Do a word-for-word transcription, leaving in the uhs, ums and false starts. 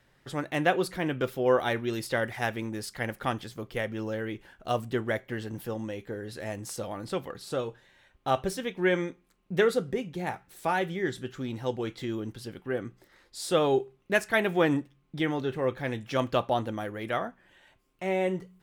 first one, and that was kind of before I really started having this kind of conscious vocabulary of directors and filmmakers and so on and so forth. So uh, Pacific Rim, there was a big gap, five years between Hellboy two and Pacific Rim. So that's kind of when Guillermo del Toro kind of jumped up onto my radar. And